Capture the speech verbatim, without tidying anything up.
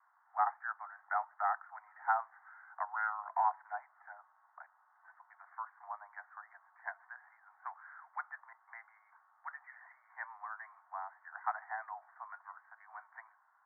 last year, but in bounce backs when you'd have a rare off night. Uh, like this will be the first one, I guess, where he gets a chance this season. So, what did maybe what did you see him learning last year? How to handle some adversity when things